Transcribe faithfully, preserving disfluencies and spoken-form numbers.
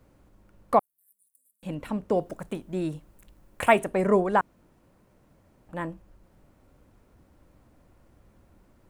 ก่อนเห็นทำตัวปกติดีใครจะไปรู้ล่ะนั้น